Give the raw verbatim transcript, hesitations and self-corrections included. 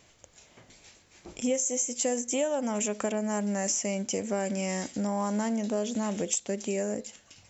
если сейчас сделано уже коронарное сентирование но она не должна быть, что делать?